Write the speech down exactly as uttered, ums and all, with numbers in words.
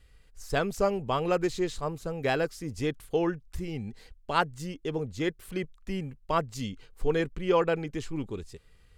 Samsung বাংলাদেশে Samsung Galaxy Z fold তিন পাঁচ জি এবং জেড ফ্লিপ তিন পাঁচ জি ফোনের প্রি অর্ডার নিতে শুরু করেছে